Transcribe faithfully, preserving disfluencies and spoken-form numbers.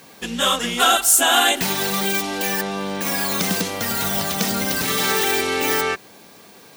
And on the upside,